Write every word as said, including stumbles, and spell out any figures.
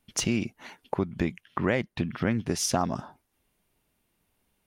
Tea could be great to drink this summer.